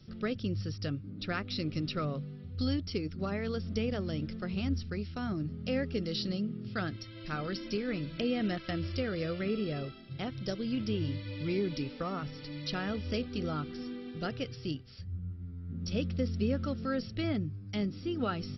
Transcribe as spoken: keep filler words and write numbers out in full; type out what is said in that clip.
braking system, traction control, Bluetooth wireless data link for hands-free phone, air conditioning, front, power steering, A M F M stereo radio, F W D, rear defrost, child safety locks, bucket seats. Take this vehicle for a spin and see why